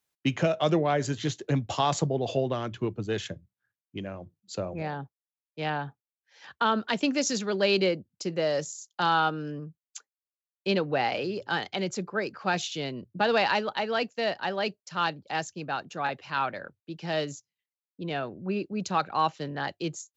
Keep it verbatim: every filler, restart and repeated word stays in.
because otherwise it's just impossible to hold on to a position, you know? So, yeah. Yeah. Um, I think this is related to this, um, in a way. Uh, and it's a great question. By the way, I, I like the, I like Todd asking about dry powder because, you know, we, we talk often that it's,